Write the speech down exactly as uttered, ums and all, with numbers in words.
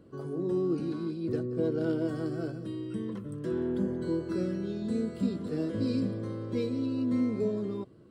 恋だからどこかに行きたいリンゴの